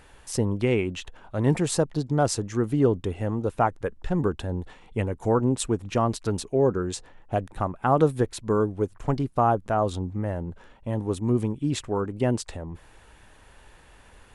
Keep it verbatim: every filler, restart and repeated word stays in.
Engaged, an intercepted message revealed to him the fact that Pemberton, in accordance with Johnston's orders, had come out of Vicksburg with twenty-five thousand men and was moving eastward against him.